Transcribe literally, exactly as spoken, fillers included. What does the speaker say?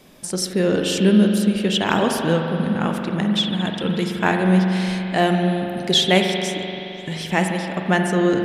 was das für schlimme psychische Auswirkungen auf die Menschen hat. Und ich frage mich, ähm, Geschlecht, ich weiß nicht, ob man so